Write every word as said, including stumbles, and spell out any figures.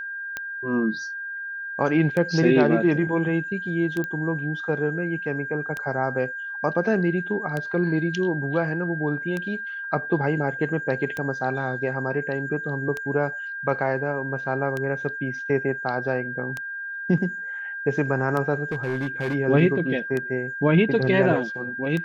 हम्म। और इनफैक्ट मेरी सही नानी तो ये बात भी है। बोल रही थी कि ये जो तुम लोग यूज कर रहे हो ना, ये केमिकल का खराब है। और पता है, मेरी तो आजकल मेरी जो बुआ है ना, वो बोलती है कि अब तो भाई मार्केट में पैकेट का मसाला आ गया, हमारे टाइम पे तो हम लोग पूरा बकायदा मसाला वगैरह सब पीसते थे ताजा एकदम। जैसे बनाना होता था तो हल्दी, खड़ी हल्दी वही को तो कह पीसते थे, वही फिर तो कह धनिया रहा हूँ। लहसुन। वही